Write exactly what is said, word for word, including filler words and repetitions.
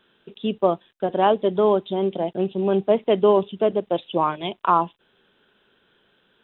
echipă către alte două centre, însumând peste două sute de persoane. Astăzi,